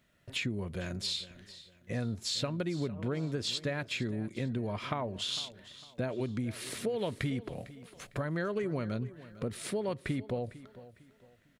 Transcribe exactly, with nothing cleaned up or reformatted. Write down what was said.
statue events, and somebody would bring the statue into a house that would be full of people, primarily women, but full of people,